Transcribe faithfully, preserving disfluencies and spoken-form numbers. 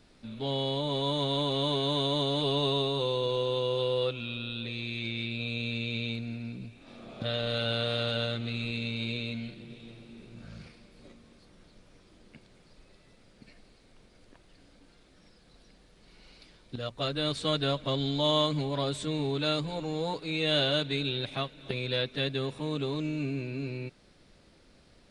الضالين آمين. لقد صدق الله رسوله الرؤيا بالحق لتدخلن